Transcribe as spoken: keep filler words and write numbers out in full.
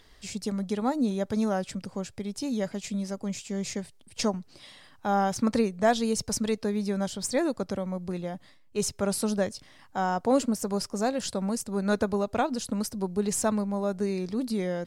еще тему Германии. Я поняла, о чем ты хочешь перейти. Я хочу не закончить ее еще в, в чем. А, смотри, даже если посмотреть то видео наше в среду, в котором мы были, если порассуждать, а, помнишь, мы с тобой сказали, что мы с тобой, но это было правда, что мы с тобой были самые молодые люди